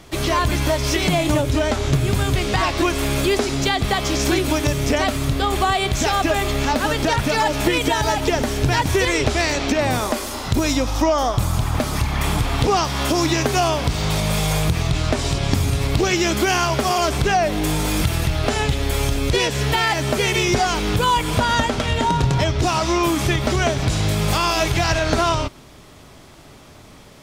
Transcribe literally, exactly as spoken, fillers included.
That shit ain't no threat. You moving backwards. You suggest that you sleep with intent. Go by in chopper. Have a doctor on speed down like yes. Mad City. Man down. Where you from? Bump who you know. Where your ground on stay. This Mad City up. Run by nigga. And Paru's and Chris. I got along.